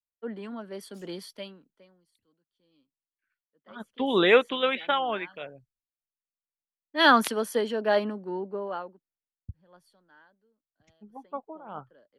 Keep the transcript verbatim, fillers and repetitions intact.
Eu li uma vez sobre isso, tem, tem um estudo que... Eu até ah, tu leu? Tu leu isso aonde, cara? Não, se você jogar aí no Google algo relacionado... É, vou procurar. Encontra.